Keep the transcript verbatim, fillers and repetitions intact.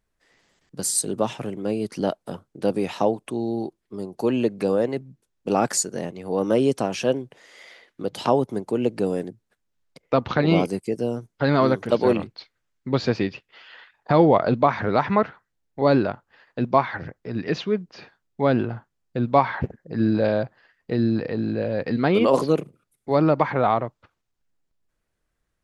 بس البحر الميت لأ، ده بيحوطه من كل الجوانب. بالعكس، ده يعني هو ميت عشان متحوط من كل الجوانب. طب خليني وبعد كده. خليني اقول مم. لك طب قولي. اختيارات. بص يا سيدي، هو البحر الاحمر، ولا البحر الاسود، ولا البحر ال ال ال الميت، الأخضر. ولا بحر العرب؟